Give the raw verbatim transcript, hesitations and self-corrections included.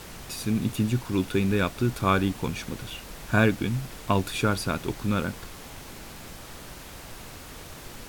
Partisi'nin ikinci kurultayında yaptığı tarihi konuşmadır. Her gün altışar saat okunarak